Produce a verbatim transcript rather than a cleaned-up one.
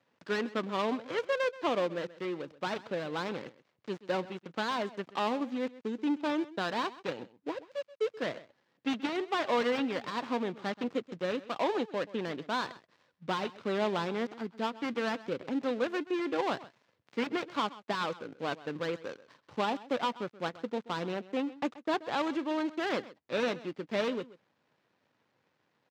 Grin from home isn't a total mystery with bright clear aligners. Just don't be surprised if all of your sleuthing friends start asking, what's the secret? Begin by ordering your at-home impression kit today for only fourteen ninety-five. Bite Clear aligners are doctor-directed and delivered to your door. Treatment costs thousands less than braces. Plus, they offer flexible financing, accept eligible insurance, and you can pay with